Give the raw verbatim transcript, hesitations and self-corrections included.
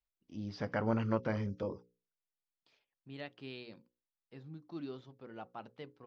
y sacar buenas notas en todo. Mira que es muy curioso, pero la parte de